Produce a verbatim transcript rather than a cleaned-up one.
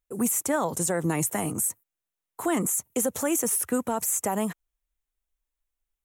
we still deserve nice things. Quince is a place to scoop up stunning